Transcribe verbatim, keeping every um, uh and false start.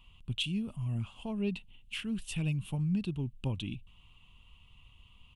But you are a horrid, truth-telling, formidable body.